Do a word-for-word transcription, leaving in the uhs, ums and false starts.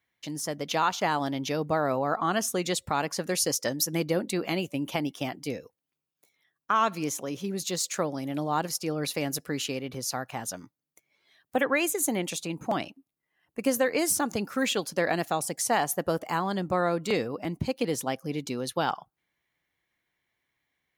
said that Josh Allen and Joe Burrow are honestly just products of their systems, and they don't do anything Kenny can't do. Obviously, he was just trolling, and a lot of Steelers fans appreciated his sarcasm. But it raises an interesting point, because there is something crucial to their N F L success that both Allen and Burrow do, and Pickett is likely to do as well.